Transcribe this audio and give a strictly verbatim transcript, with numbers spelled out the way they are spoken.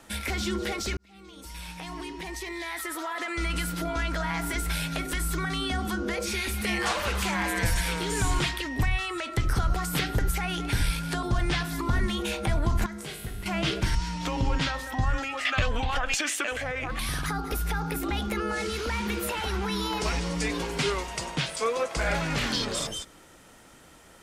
Cause you pinch your pennies and we pinching asses while them niggas pouring glasses. If it's money over bitches, then overcast us. You know, make it rain, make the club precipitate. Throw enough money and we'll participate. Throw enough money and we'll participate. Hocus pocus, make the money levitate. We in it.